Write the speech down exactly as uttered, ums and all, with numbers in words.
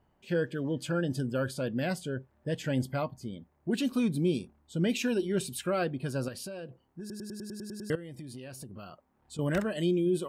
character will turn into the dark side master that trains Palpatine, which includes me. So make sure that you're subscribed because, as I said, this is very enthusiastic about. So whenever any news